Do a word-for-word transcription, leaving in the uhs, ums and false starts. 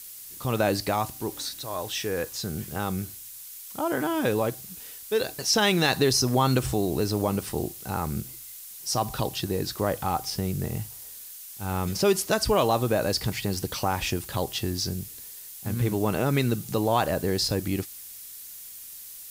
kind of those Garth Brooks style shirts, and um, I don't know, like. But saying that, there's a wonderful, there's a wonderful um, subculture there. There's a great art scene there. Um, so it's that's what I love about those country towns, the clash of cultures, and and mm. people want. I mean, the the light out there is so beautiful.